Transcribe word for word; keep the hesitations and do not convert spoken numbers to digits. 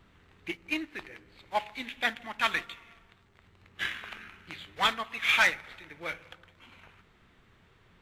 The incidence of infant mortality is one of the highest in the world.